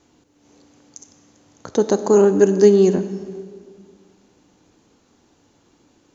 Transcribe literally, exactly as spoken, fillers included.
кто такой роберт де ниро